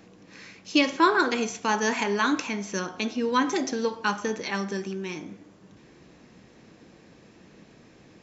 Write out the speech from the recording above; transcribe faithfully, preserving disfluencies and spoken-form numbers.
He had found out that his father had lung cancer and he wanted to look after the elderly man.